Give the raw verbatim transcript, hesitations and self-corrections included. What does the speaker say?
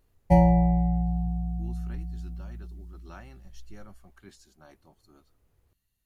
Goedfreed is de dei dat oer it lijen en stjerren fan Kristus neitocht wurdt.